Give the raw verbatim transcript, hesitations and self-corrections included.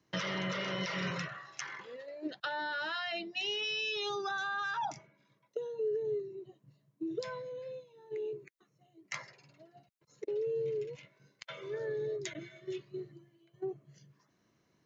I need love.